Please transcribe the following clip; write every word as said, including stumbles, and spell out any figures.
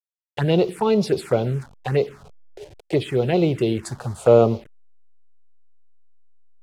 And then it finds its friend, and it gives you an L E D to confirm